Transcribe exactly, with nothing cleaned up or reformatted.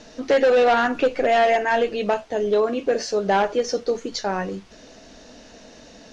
Conte doveva anche creare analoghi battaglioni per soldati e sottufficiali.